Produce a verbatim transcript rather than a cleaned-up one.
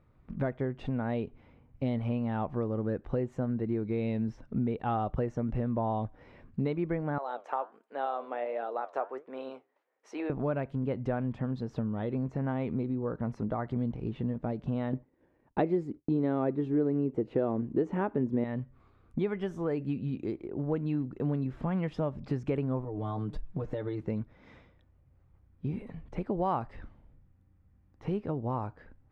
Vector tonight and hang out for a little bit, play some video games, uh, play some pinball, maybe bring my laptop, uh, my uh, laptop with me, see what I can get done in terms of some writing tonight, maybe work on some documentation if I can. I just, you know, I just really need to chill. This happens, man. You ever just like you, you when you when you find yourself just getting overwhelmed with everything, you take a walk. Take a walk.